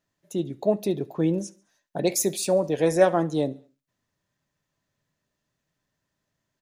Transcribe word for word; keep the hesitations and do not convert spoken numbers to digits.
du comté de Queens, à l'exception des réserves indiennes.